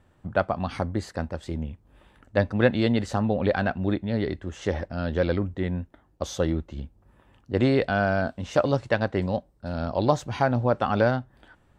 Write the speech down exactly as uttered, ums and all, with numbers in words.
dapat menghabiskan tafsir ini. Dan kemudian ianya disambung oleh anak muridnya iaitu Syekh uh, Jalaluddin As-Sayuti. Jadi uh, insya-Allah kita akan tengok uh, Allah Subhanahu Wa Taala